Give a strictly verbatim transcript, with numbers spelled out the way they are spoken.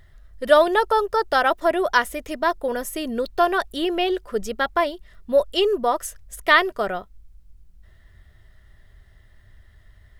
ରୌନକଙ୍କ ତରଫରୁ ଆସିଥିବା କୌଣସି ନୂତନ ଇମେଲ୍ ଖୋଜିବା ପାଇଁ ମୋ ଇନବକ୍ସ ସ୍କାନ୍ କର